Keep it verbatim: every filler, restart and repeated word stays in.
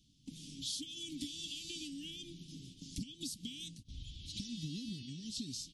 Show and go under the rim. Comes back. It's kind of deliberate. Now watch this.